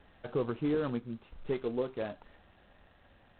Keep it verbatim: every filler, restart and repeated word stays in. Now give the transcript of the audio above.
back over here, and we can t take a look at